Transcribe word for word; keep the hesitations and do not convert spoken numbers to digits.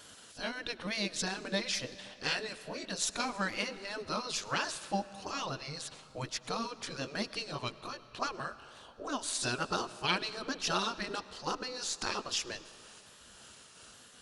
third-degree examination, and if we discover in him those restful qualities which go to the making of a good plumber, we'll set about finding him a job in a plumbing establishment.